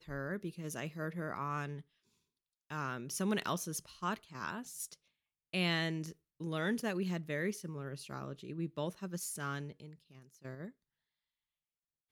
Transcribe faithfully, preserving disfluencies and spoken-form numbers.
her because I heard her on um, someone else's podcast and learned that we had very similar astrology. We both have a sun in Cancer.